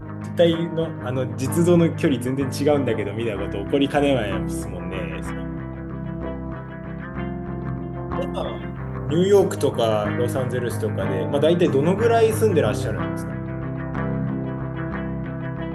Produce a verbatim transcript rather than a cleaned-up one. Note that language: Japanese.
実態のあの実像の距離全然違うんだけどみたいなこと起こりかねないですもんね。ニューヨークとかロサンゼルスとかで、まあ、大体どのぐらい住んでらっしゃるんですか？